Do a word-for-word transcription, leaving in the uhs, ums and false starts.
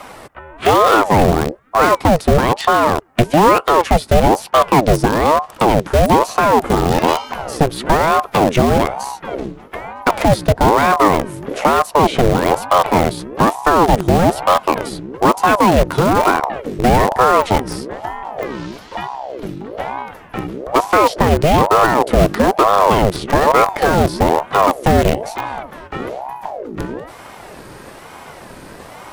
Hey everyone, welcome to my channel. If you're interested in speaker design and improving sound quality, subscribe and join us. Acoustical labyrinth, transmission line speakers, or folded horn speakers, whatever you call them, they're gorgeous. The first idea belonged to a company named Strummer Carlson in the thirties.